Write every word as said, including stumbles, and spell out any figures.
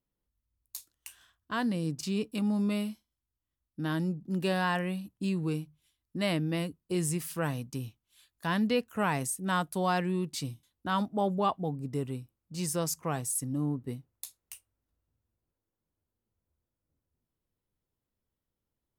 A na-eji emume na ngagharị iwe na-eme ezi Fraịde ka Ndị Kraịst na-atụgharị uche na mkpọgbu a kpọgidere Jizọs Kraịst n'obe.